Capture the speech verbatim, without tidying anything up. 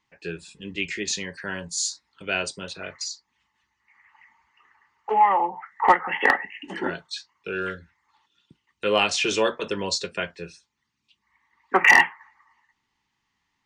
effective in decreasing recurrence of asthma attacks? Oral corticosteroids. Correct. They're their last resort, but they're most effective. Okay.